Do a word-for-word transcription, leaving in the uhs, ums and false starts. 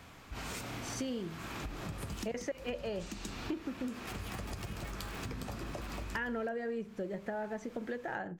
Sí, S E E. Ah, no la había visto, ya estaba casi completada.